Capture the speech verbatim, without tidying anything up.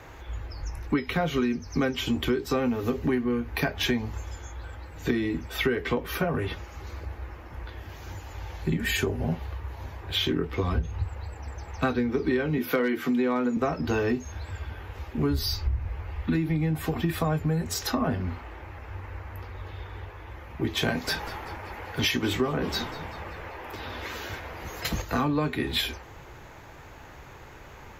We casually mentioned to its owner that we were catching the three o'clock ferry. "Are you sure?" she replied, adding that the only ferry from the island that day was leaving in forty-five minutes' time. We checked, and she was right. Our luggage